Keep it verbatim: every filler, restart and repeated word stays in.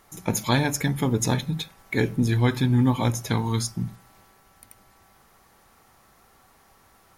Als Freiheitskämpfer bezeichnet, gelten sie heute nur noch als Terroristen.